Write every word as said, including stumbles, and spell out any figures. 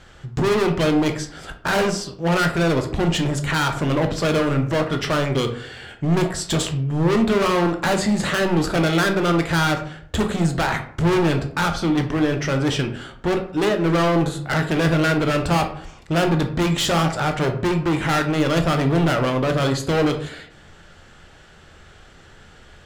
Brilliant by Mix. As Juan Arconella was punching his calf from an upside down inverted triangle, Mix just went around as his hand was kind of landing on the calf, took his back. Brilliant, absolutely brilliant transition. But late in the round, Arconella landed on top, landed the big shots after a big, big hard knee, and I thought he won that round. I thought he stole it.